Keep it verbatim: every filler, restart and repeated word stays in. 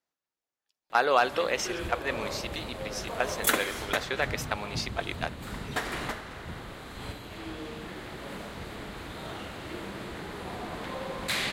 Palo Alto és el cap de municipi i principal centre de població d'aquesta municipalitat.